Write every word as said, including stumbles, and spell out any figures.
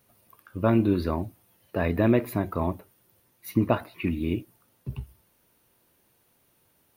vingt-deux ans, taille d'un mètre cinquante, signe particulier.